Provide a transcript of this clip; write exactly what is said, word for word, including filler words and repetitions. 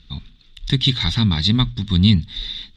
특히 가사 마지막 부분인